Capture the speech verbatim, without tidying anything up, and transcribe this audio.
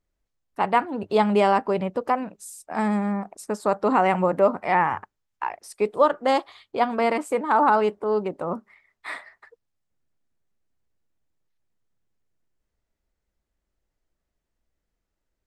kadang yang dia lakuin itu kan eh, sesuatu hal yang bodoh ya, Squidward deh yang beresin hal-hal itu gitu.